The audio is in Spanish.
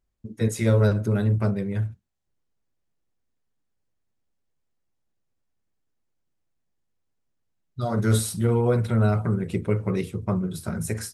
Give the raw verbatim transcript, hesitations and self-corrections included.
intensiva durante un año en pandemia. No, yo, s- yo entrenaba con el equipo del colegio cuando yo estaba en sexto.